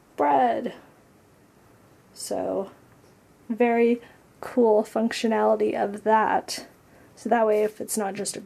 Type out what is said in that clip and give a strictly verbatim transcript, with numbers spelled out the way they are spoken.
bread. So very cool functionality of that. So that way, if it's not just a